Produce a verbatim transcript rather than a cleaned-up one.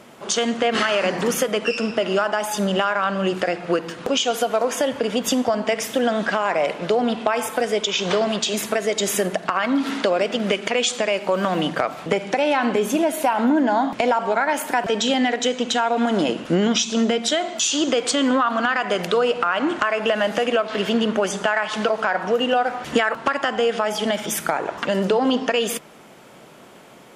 procente mai reduse decât în perioada similară anului trecut. Și o să vă rog să-l priviți în contextul în care două mii paisprezece și două mii cincisprezece sunt ani, teoretic, de creștere economică. De trei ani de zile se amână elaborarea strategiei energetice a României. Nu știm de ce și de ce nu amânarea de doi ani a reglementărilor privind impozitarea hidrocarburilor, iar partea de evaziune fiscală. În două mii treisprezece